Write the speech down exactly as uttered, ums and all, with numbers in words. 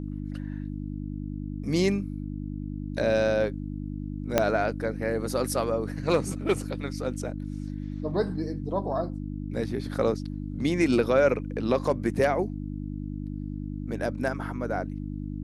مين آه... لا لا كان هيبقى سؤال صعب قوي. خلاص خلاص خلينا في سؤال سهل. طب ادي اضربه عادي. ماشي ماشي خلاص. مين اللي غير اللقب بتاعه من ابناء محمد علي؟